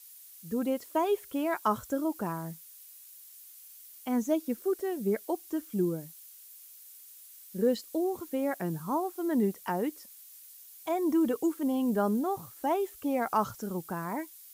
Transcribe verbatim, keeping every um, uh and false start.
Doe dit vijf keer achter elkaar. En zet je voeten weer op de vloer. Rust ongeveer een halve minuut uit en doe de oefening dan nog vijf keer achter elkaar